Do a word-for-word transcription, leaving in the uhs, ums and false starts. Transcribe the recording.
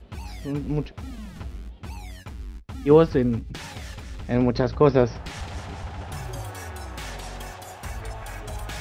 motivos en, en muchas cosas.